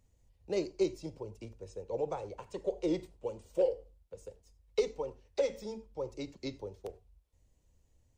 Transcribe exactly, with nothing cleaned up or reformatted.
Nay eighteen point eight percent. Or mobile article eight point four percent. eight point eighteen point eight to eight point four.